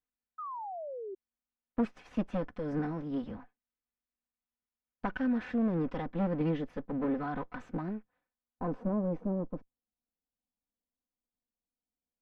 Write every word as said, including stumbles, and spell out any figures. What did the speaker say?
Пусть все те, кто знал ее. Пока машина неторопливо движется по бульвару Осман, он снова и снова повторяет.